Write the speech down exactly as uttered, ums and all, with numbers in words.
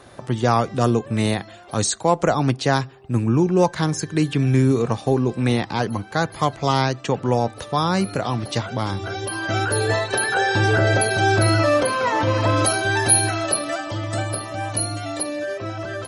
ប្រយោជន៍ដល់លោកអ្នកឲ្យស្គាល់ព្រះអង្គម្ចាស់និងលូតលាស់ខាងសេចក្តីជំនឿរហូតលោកអ្នកអាចបង្កើតផលផ្លែជាប់លាប់ថ្វាយព្រះអង្គម្ចាស់បាន